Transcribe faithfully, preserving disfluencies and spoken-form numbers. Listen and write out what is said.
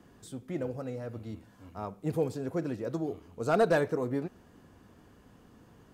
soupy नम होने है बगी इन्फॉर्मेशन जो खोई दले जे अदुबो ओजाना डायरेक्टर ओबी